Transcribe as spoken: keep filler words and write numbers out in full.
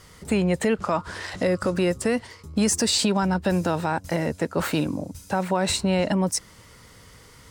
I nie tylko kobiety, jest to siła napędowa tego filmu. Ta właśnie emocjonalna